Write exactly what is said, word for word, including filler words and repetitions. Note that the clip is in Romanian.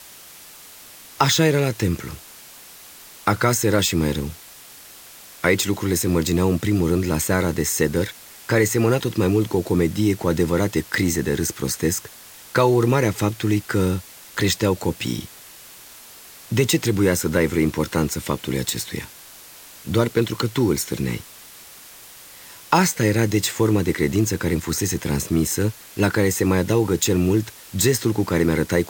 Așa era la templu. Acasă era și mai rău. Aici lucrurile se mărgineau în primul rând la seara de seder, care semăna tot mai mult cu o comedie cu adevărate crize de râs prostesc, ca o urmare a faptului că creșteau copiii. De ce trebuia să dai vreo importanță faptului acestuia? Doar pentru că tu îl stârneai. Asta era deci forma de credință care îmi fusese transmisă, la care se mai adaugă cel mult gestul cu care mi-arătai